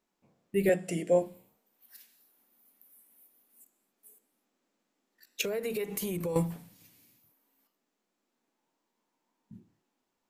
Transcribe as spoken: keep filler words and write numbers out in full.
Di che tipo? Cioè di che tipo?